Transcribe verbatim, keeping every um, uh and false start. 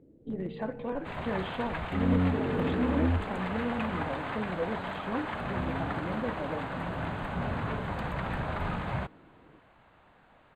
i deixar clar que això no és possible amb una manera de prendre decisions del Departament de Treball.